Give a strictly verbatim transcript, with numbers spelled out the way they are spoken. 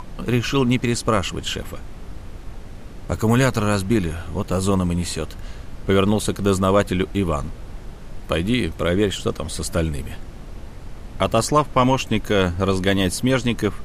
Решил не переспрашивать шефа. «Аккумулятор разбили, вот озоном и несет», — повернулся к дознавателю Иван. «Пойди проверь, что там с остальными». Отослав помощника разгонять смежников,